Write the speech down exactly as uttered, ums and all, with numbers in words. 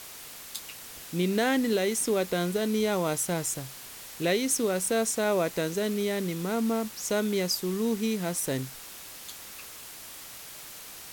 Ni nani rais wa Tanzania wa sasa? Rais wa sasa wa Tanzania ni Mama Samia Suluhu Hassan.